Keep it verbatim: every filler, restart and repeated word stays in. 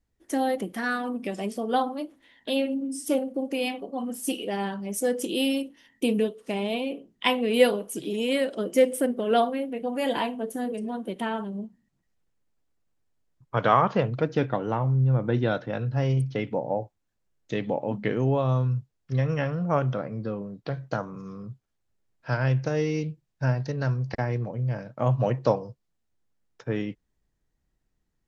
chơi thể thao như kiểu đánh cầu lông ấy. Em trên công ty em cũng có một chị là ngày xưa chị tìm được cái anh người yêu của chị ở trên sân cầu lông ấy, thì không biết là anh có chơi cái môn thể thao nào không? Hồi đó thì anh có chơi cầu lông, nhưng mà bây giờ thì anh hay chạy bộ. Chạy bộ kiểu ờ, ngắn ngắn thôi, đoạn đường chắc tầm hai tới hai tới năm cây mỗi ngày, ờ, mỗi tuần. Thì